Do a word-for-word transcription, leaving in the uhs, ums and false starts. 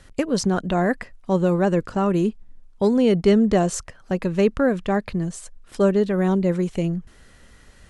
It was not dark, although rather cloudy. Only a dim dusk, like a vapor of darkness, floated around everything.